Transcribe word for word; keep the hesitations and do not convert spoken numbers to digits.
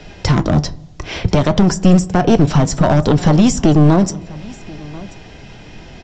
Tatort. Der Rettungsdienst war ebenfalls vor Ort und verließ gegen neunzehn Uhr